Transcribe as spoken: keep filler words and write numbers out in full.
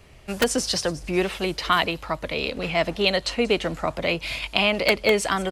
This is just a beautifully tidy property. We have again a two bedroom property and it is under